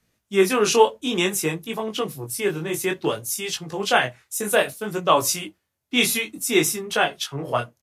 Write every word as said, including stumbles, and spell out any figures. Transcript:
也就是说，一年前地方政府借的那些短期城投债，现在纷纷到期，必须借新债偿还。